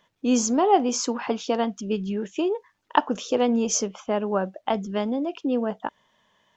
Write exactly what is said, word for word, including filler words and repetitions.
Yezmer ad yessewḥel kra n tvidyutin akked kra n yisebtar web, ad d-banen akken iwata.